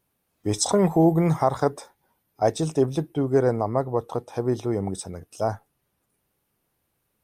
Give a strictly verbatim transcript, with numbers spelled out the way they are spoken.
Бяцхан хүүг нь харахад ажилд эвлэг дүүгээрээ намайг бодоход тавь илүү юм гэж санагдлаа.